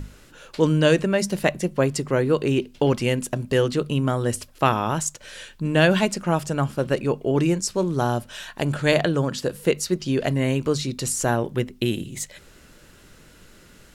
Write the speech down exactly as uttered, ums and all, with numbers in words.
will know the most effective way to grow your e- audience and build your email list fast, know how to craft an offer that your audience will love, and create a launch that fits with you and enables you to sell with ease.